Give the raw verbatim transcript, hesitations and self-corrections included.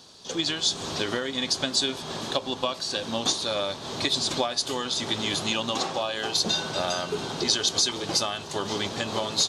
Tweezers. They're very inexpensive, a couple of bucks at most uh, kitchen supply stores. You can use needle nose pliers. Um, these are specifically designed for moving pin bones.